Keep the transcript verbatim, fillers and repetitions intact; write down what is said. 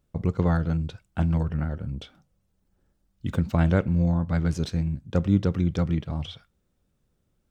Republic of Ireland and Northern Ireland. You can find out more by visiting w w w dot